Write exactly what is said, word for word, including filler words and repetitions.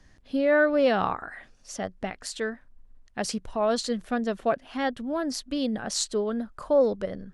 "Here we are," said Baxter, as he paused in front of what had once been a stone coal bin.